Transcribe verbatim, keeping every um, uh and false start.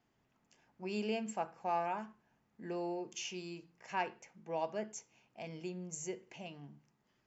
William Farquhar Loh Choo Kiat Robert and Lim Tze Peng